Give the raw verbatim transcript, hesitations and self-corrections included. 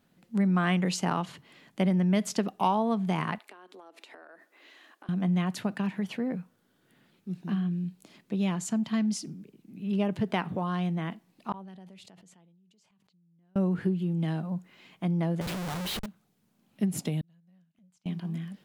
remind ourselves that in the midst of all of that, God loved her. Um, and that's what got her through. Mm-hmm. Um, but yeah, sometimes you got to put that why and that all that other stuff aside, and you just have to know who you know and know that He loves you. And stand on that. And stand on that.